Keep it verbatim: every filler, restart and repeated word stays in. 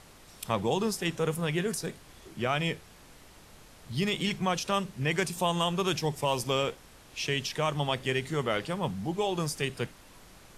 Ha, Golden State tarafına gelirsek yani yine ilk maçtan negatif anlamda da çok fazla şey çıkarmamak gerekiyor belki ama bu Golden State